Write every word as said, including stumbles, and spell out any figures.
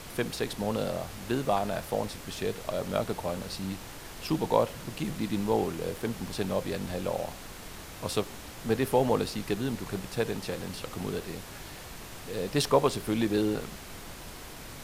fem seks måneder vedvarende er foran sit budget og er mørkegrøn og sige, super godt, nu giver vi din mål femten procent op i anden halvår. Og så med det formål at sige, kan vide, om du kan tage den challenge og komme ud af det. Det skubber selvfølgelig ved,